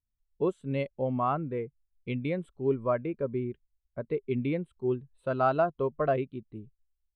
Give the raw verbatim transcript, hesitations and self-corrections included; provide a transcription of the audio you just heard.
ਉਸ ਨੇ ਓਮਾਨ ਦੇ ਇੰਡੀਅਨ ਸਕੂਲ ਵਾਡੀ ਕਬੀਰ ਅਤੇ ਇੰਡੀਅਨ ਸਕੂਲ ਸਲਾਲਾਹ ਤੋਂ ਪੜ੍ਹਾਈ ਕੀਤੀ।